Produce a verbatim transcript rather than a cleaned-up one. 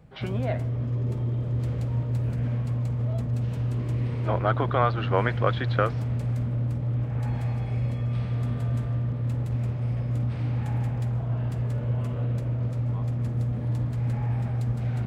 Či nie? No, nakoľko nás už veľmi tlačí čas?